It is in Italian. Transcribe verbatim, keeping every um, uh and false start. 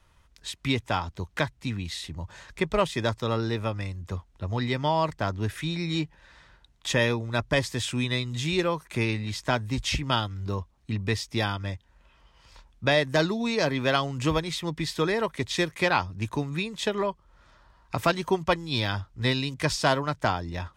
spietato, cattivissimo, che però si è dato l'allevamento. La moglie è morta, ha due figli, c'è una peste suina in giro che gli sta decimando il bestiame. Beh, da lui arriverà un giovanissimo pistolero che cercherà di convincerlo a fargli compagnia nell'incassare una taglia.